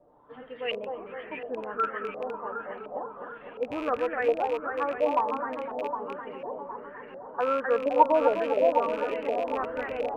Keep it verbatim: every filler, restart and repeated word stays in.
থাকিব এনেকৈ খুব ধুনীয়াকৈ কৰিব পাৰিব। এইটো ল'ব পাৰিব ভালকৈ লাইন আৰু যদি হ'ব যদি